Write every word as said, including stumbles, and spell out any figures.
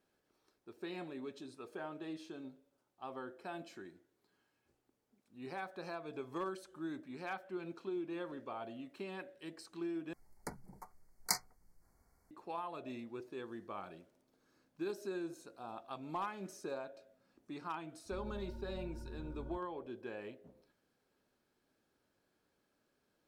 The family, which is the foundation of our country. You have to have a diverse group. You have to include everybody. You can't exclude equality with everybody. This is uh, a mindset behind so many things in the world today.